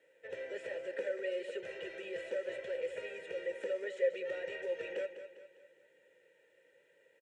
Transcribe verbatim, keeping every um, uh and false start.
Let's have the courage so we can be a service, planting seeds when they flourish. Everybody will be nervous.